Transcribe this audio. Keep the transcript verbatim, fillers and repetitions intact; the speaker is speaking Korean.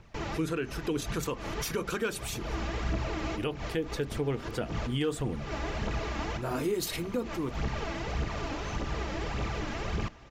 군사를 출동시켜서 추격하게 하십시오. 이렇게 재촉을 하자 이여성은 나의 생각도